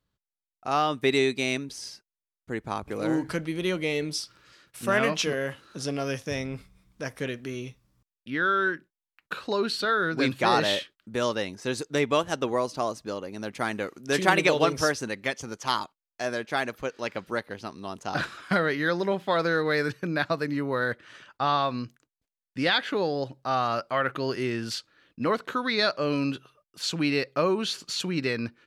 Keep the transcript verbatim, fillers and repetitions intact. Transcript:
Um, video games, pretty popular. Ooh, could be video games. Furniture no. is another thing. That could it be? You're closer than We've fish. got it. Buildings. There's. They both have the world's tallest building, and they're trying to. They're Too trying to get buildings. one person to get to the top, and they're trying to put like a brick or something on top. All right, you're a little farther away than, now than you were. Um, the actual uh article is North Korea owned Sweden owes Sweden